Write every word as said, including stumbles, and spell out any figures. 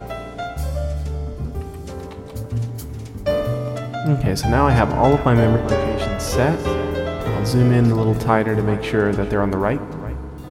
Okay, so now I have all of my memory locations set. I'll zoom in a little tighter to make sure that they're on the right